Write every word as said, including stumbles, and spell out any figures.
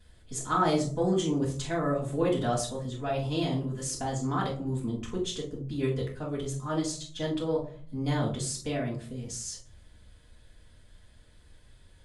His eyes, bulging with terror, avoided us, while his right hand, with a spasmodic movement, twitched at the beard that covered his honest, gentle, and now despairing face.